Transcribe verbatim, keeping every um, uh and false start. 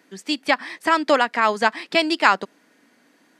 Giustizia Santo La Causa, che ha indicato